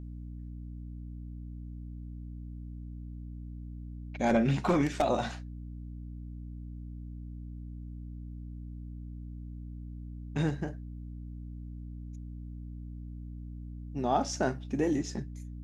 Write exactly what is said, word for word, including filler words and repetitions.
Cara, nunca ouvi falar. Nossa, que delícia.